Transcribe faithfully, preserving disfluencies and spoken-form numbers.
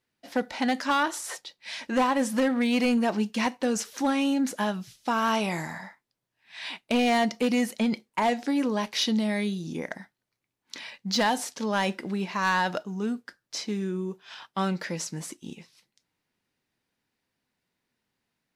For Pentecost, that is the reading that we get those flames of fire. And it is in every lectionary year. Just like we have Luke two on Christmas Eve.